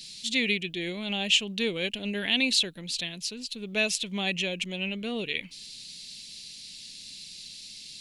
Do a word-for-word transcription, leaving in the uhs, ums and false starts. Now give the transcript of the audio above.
duty to do, and I shall do it under any circumstances to the best of my judgment and ability.